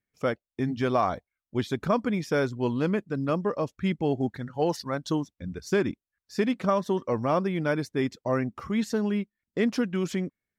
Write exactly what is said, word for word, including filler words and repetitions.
effect in July, which the company says will limit the number of people who can host rentals in the city. City councils around the United States are increasingly introducing